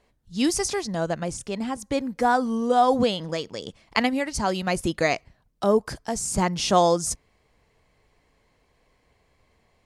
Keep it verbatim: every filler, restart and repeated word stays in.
You sisters know that my skin has been glowing lately, and I'm here to tell you my secret. Oak Essentials.